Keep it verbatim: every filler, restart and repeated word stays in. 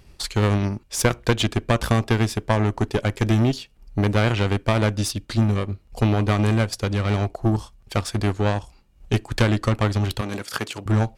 Parce que euh, certes, peut-être j'étais pas très intéressé par le côté académique, mais derrière, j'avais pas la discipline euh, qu'on demandait à un élève, c'est-à-dire aller en cours, faire ses devoirs, écouter à l'école. Par exemple, j'étais un élève très turbulent.